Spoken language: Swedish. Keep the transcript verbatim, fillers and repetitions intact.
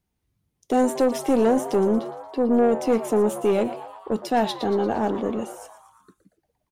Den stod stilla en stund, tog några tveksamma steg och tvärstannade alldeles.